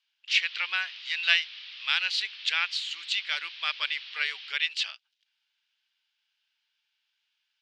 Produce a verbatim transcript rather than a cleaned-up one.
क्षेत्रमा यिनलाई मानसिक जाँच सूचीका रूपमा पनि प्रयोग गरिन्छ।